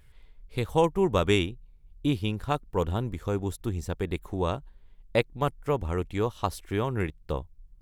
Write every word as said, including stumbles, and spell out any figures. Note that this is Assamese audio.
শেষৰটোৰ বাবেই ই হিংসাক প্ৰধান বিষয়বস্তু হিচাপে দেখুওৱা একমাত্ৰ ভাৰতীয় শাস্ত্ৰীয় নৃত্য।